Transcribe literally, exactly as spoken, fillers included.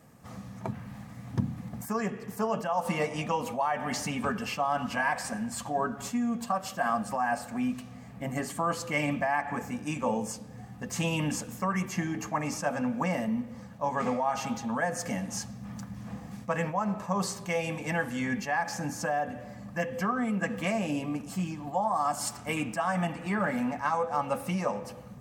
Philadelphia Eagles wide receiver Deshaun Jackson scored two touchdowns last week in his first game back with the Eagles, the team's thirty-two twenty-seven win over the Washington Redskins. But in one post-game interview, Jackson said that during the game, he lost a diamond earring out on the field.